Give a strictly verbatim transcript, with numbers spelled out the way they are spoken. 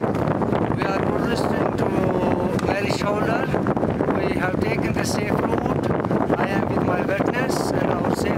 We are progressing to Valley Shoulder. We have taken the safe route. I am with my witness and our safe